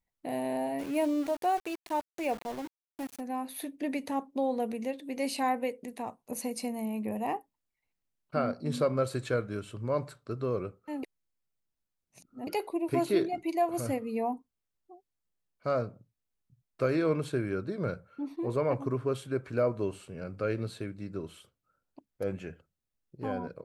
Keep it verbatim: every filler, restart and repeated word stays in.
Ee, Yanında da bir tatlı yapalım. Mesela sütlü bir tatlı olabilir. Bir de şerbetli tatlı seçeneğe göre. Hmm, Ha, insanlar seçer diyorsun. Mantıklı, doğru. evet. Bir de kuru fasulye Peki, pilavı ha, seviyor. ha, dayı onu seviyor değil mi? Hı hı, O zaman evet, kuru fasulye pilav da olsun yani. Dayının sevdiği de olsun bence. tamam. Yani